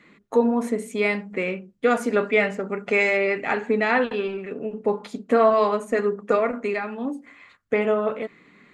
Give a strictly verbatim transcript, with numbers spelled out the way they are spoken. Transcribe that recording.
cómo se siente. Yo así lo pienso, porque al final un poquito seductor, digamos, pero